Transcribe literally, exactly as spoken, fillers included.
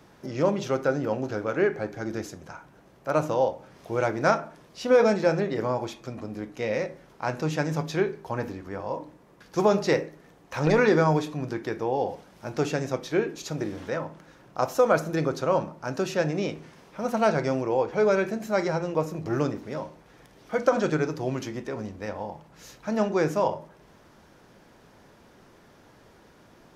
위험이 줄었다는 연구 결과를 발표하기도 했습니다. 따라서 고혈압이나 심혈관 질환을 예방하고 싶은 분들께 안토시아닌 섭취를 권해드리고요. 두 번째, 당뇨를 예방하고 싶은 분들께도 안토시아닌 섭취를 추천드리는데요. 앞서 말씀드린 것처럼 안토시아닌이 항산화 작용으로 혈관을 튼튼하게 하는 것은 물론이고요. 혈당 조절에도 도움을 주기 때문인데요. 한 연구에서